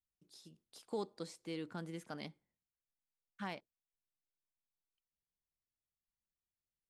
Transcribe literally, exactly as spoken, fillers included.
き、聞こうとしてる感じですかね。はい。